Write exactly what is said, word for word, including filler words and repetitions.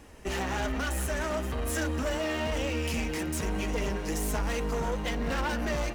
Have myself to blame. Can't continue in this cycle and not make